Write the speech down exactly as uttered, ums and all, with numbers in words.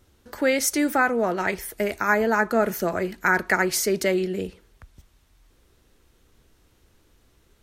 Cwest yw farwolaeth ei ail-agor ddoe ar gais ei deulu.